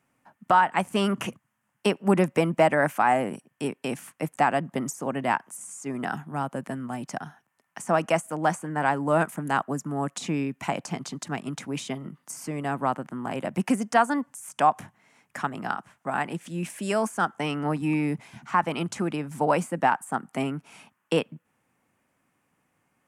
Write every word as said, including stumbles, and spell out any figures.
But I think it would have been better if I if if that had been sorted out sooner rather than later. So I guess the lesson that I learned from that was more to pay attention to my intuition sooner rather than later, because it doesn't stop coming up, right? If you feel something or you have an intuitive voice about something, it